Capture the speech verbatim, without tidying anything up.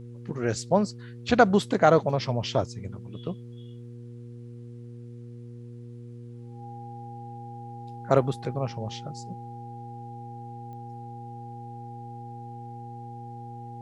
পুরো রেসপন্স, সেটা বুঝতে কারো কোনো সমস্যা আছে কিনা বলতো? কারো বুঝতে কোনো সমস্যা আছে?